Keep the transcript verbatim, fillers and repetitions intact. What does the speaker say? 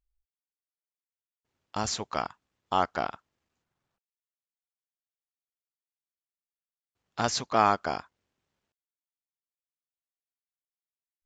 あ、そっか。あか。あ、そっか、あか。